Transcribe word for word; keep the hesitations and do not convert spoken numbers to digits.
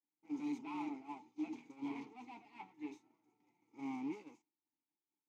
Look at the averages. Um, yes.